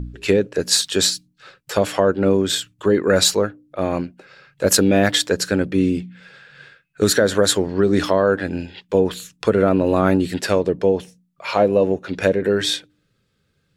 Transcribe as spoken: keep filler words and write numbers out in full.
kid that's just tough, hard-nosed, great wrestler. Um, that's a match that's going to be – those guys wrestle really hard and both put it on the line. You can tell they're both high-level competitors.